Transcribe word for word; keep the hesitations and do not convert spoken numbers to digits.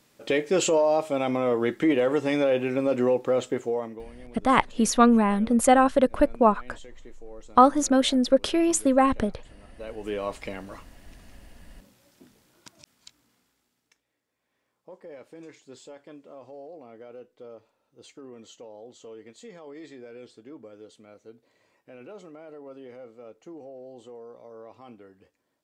Take this off, and I'm going to repeat everything that I did in the drill press before. I'm going in. At that, he swung round and set off at a quick walk. All his motions were curiously rapid. That will be off camera. Okay, I finished the second uh, hole, and I got it, uh, the screw installed, so you can see how easy that is to do by this method. And it doesn't matter whether you have uh, two holes or, or a hundred.